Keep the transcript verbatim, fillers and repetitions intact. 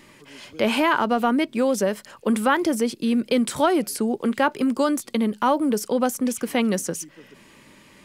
Der Herr aber war mit Josef und wandte sich ihm in Treue zu und gab ihm Gunst in den Augen des Obersten des Gefängnisses.